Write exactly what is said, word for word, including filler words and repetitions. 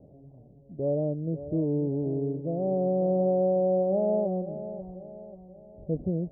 دارم میسوزم